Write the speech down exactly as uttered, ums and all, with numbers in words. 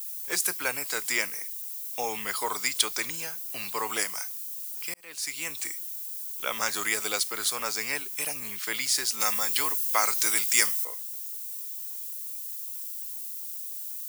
Este planeta tiene, o mejor dicho, tenía un problema, que era el siguiente. La mayoría de las personas en él eran infelices la mayor parte del tiempo.